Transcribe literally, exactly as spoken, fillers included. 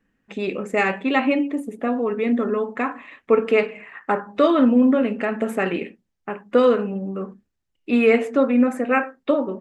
Aquí, o sea, aquí la gente se está volviendo loca porque a todo el mundo le encanta salir, a todo el mundo. Y esto vino a cerrar todo.